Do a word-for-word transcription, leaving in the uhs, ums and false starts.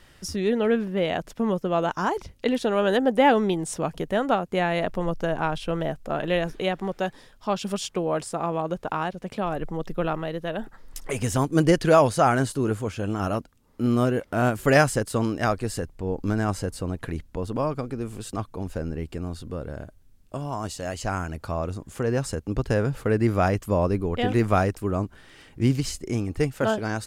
sur når du vet på en måte hva det er. Eller skjønner du hva jeg mener? Men det er jo min svakhet igjen, da. At jeg på en måte er så meta, eller jeg, jeg på en måte har så forståelse av hva dette er, at jeg klarer på en måte ikke å la meg irritere. Ikke sant? Men det tror jeg også er den store forskjellen, er at når, uh, for det jeg har sett sånn, jeg har ikke sett på, men jeg har sett sånne klipp, og så bare, kan ikke du snakke om Fenriken, og så bare, åh, jeg er kjernekar og sånn. Fordi de har sett den på T V, fordi de vet hva de går til, ja. De vet hvordan, vi visste ingenting. Første gang jeg